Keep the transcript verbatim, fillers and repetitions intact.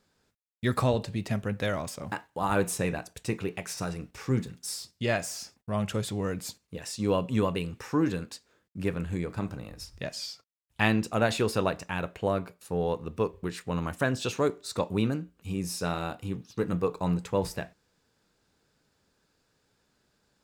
you're called to be temperate there also. Uh, well, I would say that's particularly exercising prudence. Yes. Wrong choice of words. Yes, you are you are being prudent given who your company is. Yes. And I'd actually also like to add a plug for the book which one of my friends just wrote, Scott Wieman. He's uh, he's written a book on the twelve-step